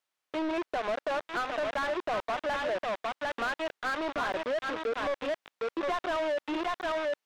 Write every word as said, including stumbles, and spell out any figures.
English समर्थक आमकां गाळी खावपाक लागले. मागीर आमी भारतीय क्रिकेट मोगी कित्याक रावूं कित्याक रावूं